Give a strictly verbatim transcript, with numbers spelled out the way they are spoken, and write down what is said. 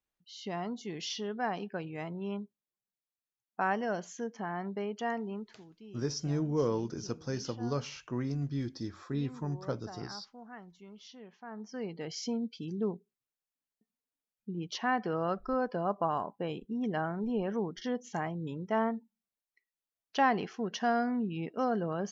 选举失败一个原因。巴勒斯坦被占领土地。This new world is a place of lush green beauty free from predators. 在阿富汗军事犯罪的新披露。理查德·戈德堡被伊朗列入制裁名单。扎里夫称与俄罗斯